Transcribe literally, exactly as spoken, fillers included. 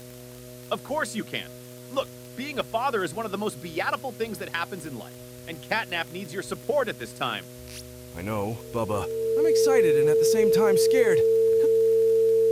Of course you can. Look, being a father is one of the most beatific things that happens in life, and Catnap needs your support at this time. I know, Bubba. I'm excited and at the same time scared.